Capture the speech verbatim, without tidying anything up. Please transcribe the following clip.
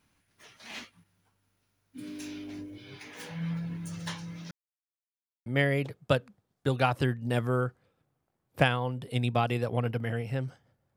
Married, but Bill Gothard never found anybody that wanted to marry him.